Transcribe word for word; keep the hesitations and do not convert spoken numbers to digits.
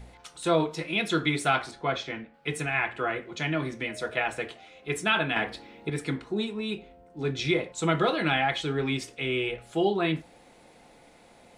So to answer B-Sox's question, it's an act, right? Which I know he's being sarcastic. It's not an act. It is completely legit. So my brother and I actually released a full-length